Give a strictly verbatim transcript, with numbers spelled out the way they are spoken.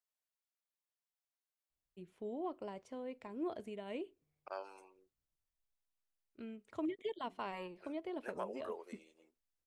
Tỷ phú hoặc là chơi cá ngựa gì đấy. Ừm, Ừ, không nhất thiết là phải không nhất thiết là nếu phải mà uống uống rượu. rượu thì